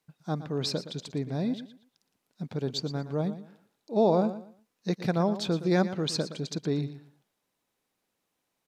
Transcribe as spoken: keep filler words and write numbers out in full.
AMPA receptor to be made and put into the membrane, or it can alter the AMPA receptors to be